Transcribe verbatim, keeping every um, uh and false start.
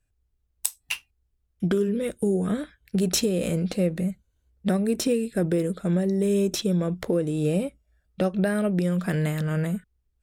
Dul me ua gitye i Entebbe dok gitye ki kabedo ka ma lee tye mapol iye dok dano bino ka nenone.